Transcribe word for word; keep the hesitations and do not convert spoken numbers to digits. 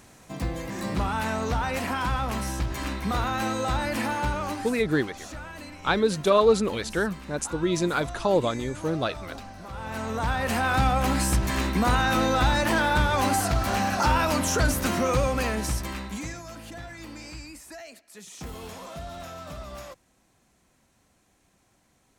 My lighthouse, my lighthouse. Fully agree with you. I'm as dull as an oyster. That's the reason I've called on you for enlightenment. My lighthouse, my lighthouse, I will trust the promise. You will carry me safe to shore.